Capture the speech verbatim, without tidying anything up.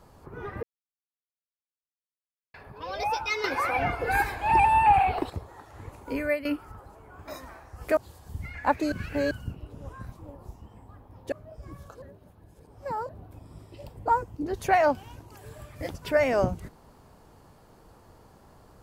I want to sit down on this one. Are you ready? Go. After you pray. No. Not the trail. It's trail.